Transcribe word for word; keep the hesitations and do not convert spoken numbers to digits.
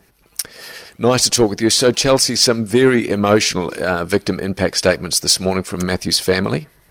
Nice to talk with you. So, Chelsea, some very emotional uh, victim impact statements this morning from Matthew's family.